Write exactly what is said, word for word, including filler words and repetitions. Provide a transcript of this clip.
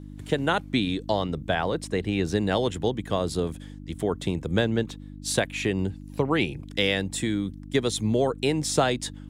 cannot be on the ballots, that he is ineligible because of the fourteenth Amendment, Section three. And to give us more insight